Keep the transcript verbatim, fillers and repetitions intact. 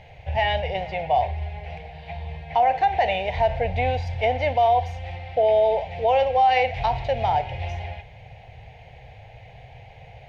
Japan engine valve. Our company has produced engine valves for worldwide aftermarket.